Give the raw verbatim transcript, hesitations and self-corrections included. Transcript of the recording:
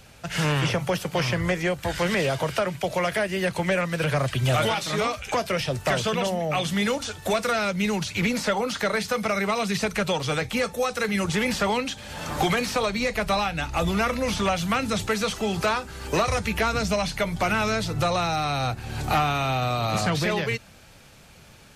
Mm. Y se han puesto pues en medio, pues, pues mira, a cortar un poco la calle y a comer almendres garrapinyades. Quatre, no? Quatre saltats. Que són els, no... els minuts, quatre minuts i vint segons que resten per arribar a les disset catorze. D'aquí a quatre minuts i vint segons comença la via catalana a donar-nos les mans després d'escoltar les repicades de les campanades de la uh, Seu Vella.